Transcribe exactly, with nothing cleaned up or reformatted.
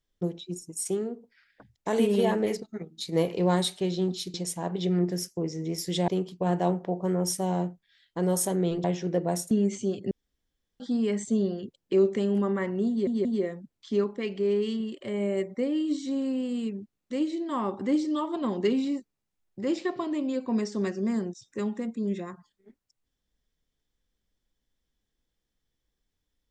notícia assim, aliviar Sim, mesmo a mente, né? Eu acho que a gente já sabe de muitas coisas, isso já tem que guardar um pouco a nossa, a nossa mente, ajuda bastante. sim, sim. Que assim, eu tenho uma mania que eu peguei é, desde desde nova, desde nova não, desde desde que a pandemia começou mais ou menos, tem um tempinho já.